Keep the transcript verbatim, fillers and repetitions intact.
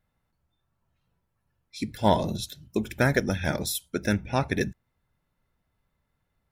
He paused, looked back at the house, but then pocketed